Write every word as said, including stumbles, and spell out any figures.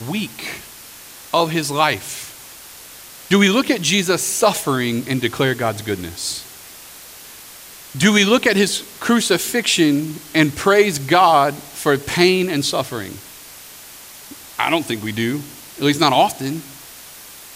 week of his life, do we look at Jesus' suffering and declare God's goodness? Do we look at his crucifixion and praise God for pain and suffering? I don't think we do, at least not often.